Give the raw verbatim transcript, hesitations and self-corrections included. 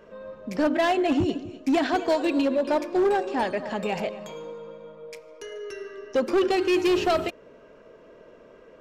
घबराए नहीं, यहाँ कोविड नियमों का पूरा ख्याल रखा गया है, तो खुलकर कीजिए शॉपिंग।